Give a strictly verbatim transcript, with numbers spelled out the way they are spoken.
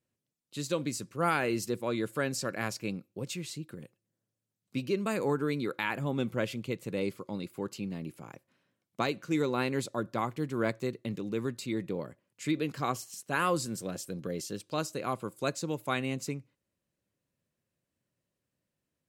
Just don't be surprised if all your friends start asking, what's your secret? Begin by ordering your at-home impression kit today for only fourteen ninety-five dollars. Byte Clear aligners are doctor-directed and delivered to your door. Treatment costs thousands less than braces, plus they offer flexible financing.